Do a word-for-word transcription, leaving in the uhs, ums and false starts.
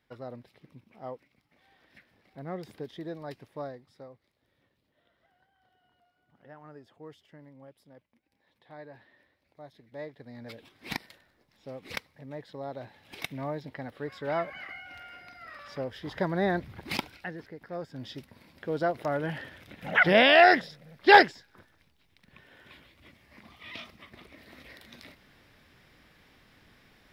on them to keep them out. I noticed that she didn't like the flag, so I got one of these horse training whips and I tied a plastic bag to the end of it. So it makes a lot of noise and kind of freaks her out. So if she's coming in, I just get close and she goes out farther. Jigs! Jigs!